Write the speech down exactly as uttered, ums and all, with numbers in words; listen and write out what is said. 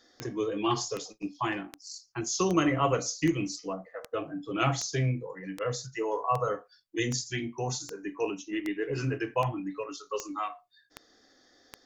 with a master's in finance, and so many other students like have gone into nursing or university or other mainstream courses at the college. Maybe there isn't a department in the college that doesn't have